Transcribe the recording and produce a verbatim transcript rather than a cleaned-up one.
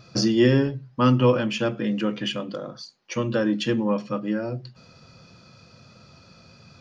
قضیه من را امشب به اینجا کشانده است چون دریچه موفقیت